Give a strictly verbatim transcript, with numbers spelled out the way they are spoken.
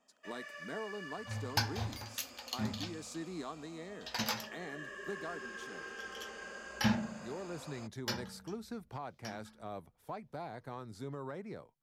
like Marilyn Lightstone Reads, Idea City on the Air, and The Garden Show. You're listening to an exclusive podcast of Fight Back on Zoomer Radio.